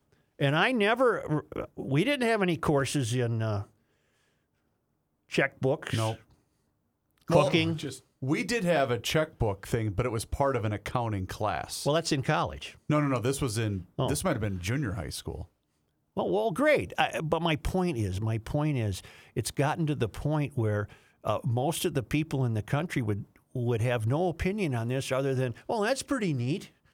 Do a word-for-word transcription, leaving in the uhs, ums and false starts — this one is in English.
And I never, we didn't have any courses in uh, checkbooks. No. Cooking. Well, just we did have a checkbook thing, but it was part of an accounting class. Well, that's in college. No, no, no. This was in, oh. this might have been junior high school. Well, well, great. I, but my point is, my point is, it's gotten to the point where uh, most of the people in the country would, would have no opinion on this other than, well, that's pretty neat.